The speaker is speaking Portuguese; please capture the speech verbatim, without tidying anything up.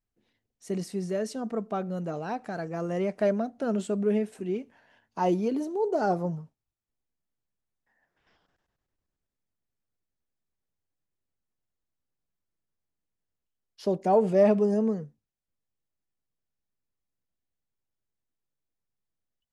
Se eles fizessem uma propaganda lá, cara, a galera ia cair matando sobre o refri. Aí eles mudavam, mano. Soltar o verbo, né, mano?